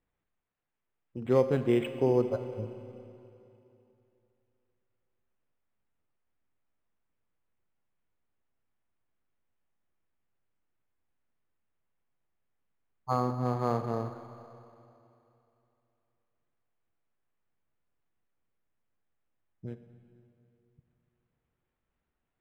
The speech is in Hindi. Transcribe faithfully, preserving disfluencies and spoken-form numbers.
जो अपने देश को हाँ हाँ हाँ हाँ। हम्म।